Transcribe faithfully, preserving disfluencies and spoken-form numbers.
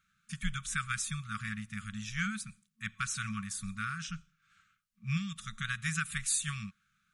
L'attitude d'observation de la réalité religieuse, et pas seulement les sondages, montre que la désaffection